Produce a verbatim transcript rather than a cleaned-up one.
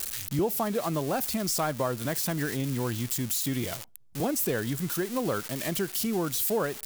You'll find it on the left-hand sidebar the next time you're in your YouTube studio. Once there, you can create an alert and enter keywords for it